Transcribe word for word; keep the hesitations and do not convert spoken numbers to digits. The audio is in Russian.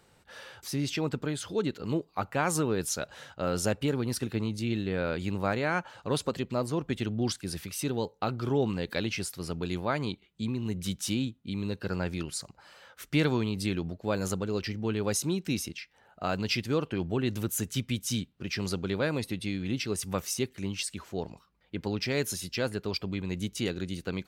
В связи с чем это происходит? Ну, оказывается, за первые несколько недель января Роспотребнадзор Петербургский зафиксировал огромное количество заболеваний именно детей, именно коронавирусом. В первую неделю буквально заболело чуть более восемь тысяч, а на четвертую более двадцать пять, причем заболеваемость у детей увеличилась во всех клинических формах. И получается сейчас для того, чтобы именно детей оградить от